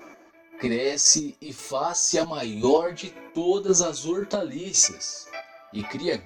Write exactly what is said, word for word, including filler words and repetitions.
Cresce e faz-se a maior de todas as hortaliças, e cria